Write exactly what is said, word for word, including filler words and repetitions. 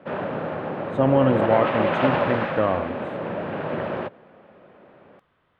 Someone is walking two pink dogs.